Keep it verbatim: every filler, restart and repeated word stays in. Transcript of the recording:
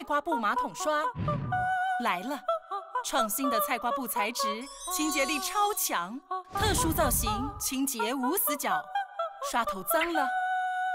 瓜布马桶刷来了，创新的菜瓜布材质，清洁力超强，特殊造型，清洁无死角。刷头脏了，